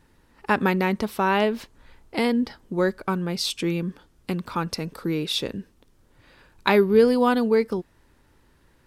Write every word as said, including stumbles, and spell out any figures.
at my nine to five and work on my stream and content creation. I really want to work